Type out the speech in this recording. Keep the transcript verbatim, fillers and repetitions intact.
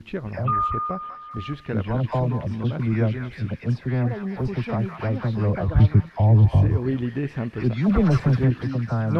Alors, je ne le souhaite pas, mais jusqu'à la production de climates et de génocide. Oui, l'idée, c'est un peu ça. Non,